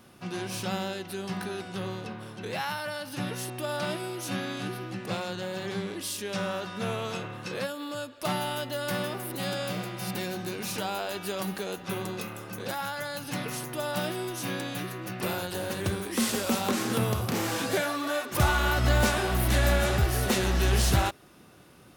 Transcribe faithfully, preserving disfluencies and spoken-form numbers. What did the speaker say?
Дышать дым-ка-дно, я разрушу твою жизнь, подарю еще одну, и мы падаем вниз. Не дышать дым-ка-дно, я разрушу твою жизнь, подарю еще одну, и мы падаем вниз. Не дышать.